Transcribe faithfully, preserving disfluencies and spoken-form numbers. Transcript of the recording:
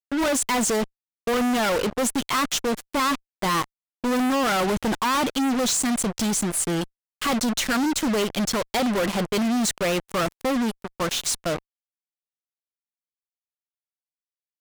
It was as if, or no, it was the actual fact that Leonora, with an odd English sense of decency, had determined to wait until Edward had been in his grave for a full week before she spoke.